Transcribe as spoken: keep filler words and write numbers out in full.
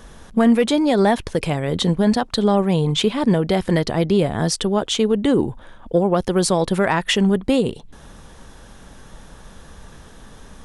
When Virginia left the carriage and went up to Laureen, she had no definite idea as to what she would do, or what the result of her action would be.